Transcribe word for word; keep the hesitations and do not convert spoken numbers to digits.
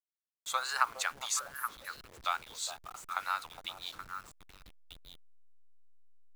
算是他们讲第三行大牛市吧，看他怎么定义。